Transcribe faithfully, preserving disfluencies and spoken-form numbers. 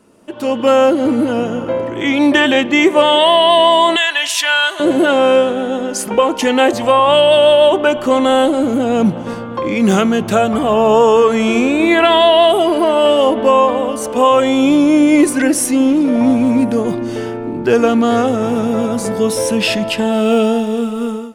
تو بر این دل دیوانه نشست، با که نجوا بکنم این همه تنهایی را. باز پاییز رسید و دلم از غصه شکست.